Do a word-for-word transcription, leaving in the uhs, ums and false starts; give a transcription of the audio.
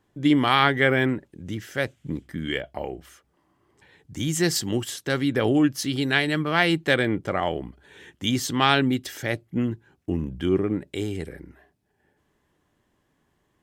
die mageren, die fetten Kühe auf. Dieses Muster wiederholt sich in einem weiteren Traum, diesmal mit fetten und dürren Ähren.